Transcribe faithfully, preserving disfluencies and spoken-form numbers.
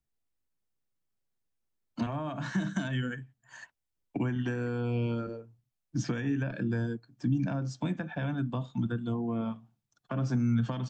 اه ايوه ايوه. وال اسمه ايه؟ لا اللي كنت مين، اه اسمه ايه ده الحيوان الضخم ده اللي هو فرس، فرس